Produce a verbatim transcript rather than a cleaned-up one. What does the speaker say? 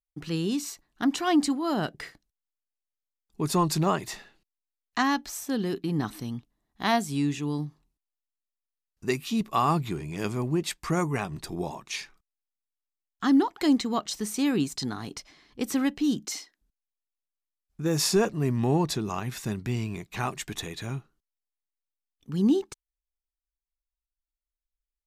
Please, I'm trying to work. What's on tonight? Absolutely nothing, as usual. They keep arguing over which programme to watch. I'm not going to watch the series tonight. It's a repeat. There's certainly more to life than being a couch potato. We need